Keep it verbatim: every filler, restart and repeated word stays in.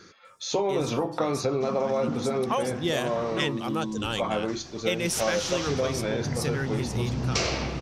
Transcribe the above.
Soomes Rukal sel nädalavahetusel oh, yeah, and I'm not denying that. And especially replaceable considering his age and